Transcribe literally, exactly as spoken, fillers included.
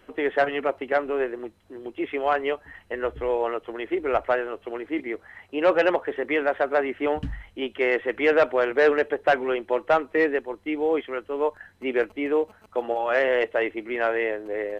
que se ha venido practicando desde mu muchísimos años en nuestro, en nuestro municipio, en las playas de nuestro municipio, y no queremos que se pierda esa tradición y que se pierda pues el ver un espectáculo importante, deportivo y sobre todo divertido como es esta disciplina de, de,